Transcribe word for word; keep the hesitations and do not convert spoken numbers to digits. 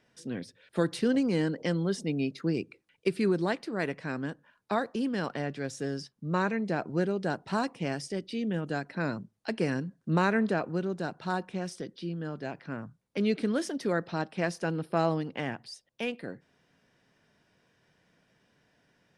listeners for tuning in and listening each week. If you would like to write a comment, our email address is modern dot whittle dot podcast at gmail dot com. Again, modern dot whittle dot podcast at gmail dot com. And you can listen to our podcast on the following apps: Anchor,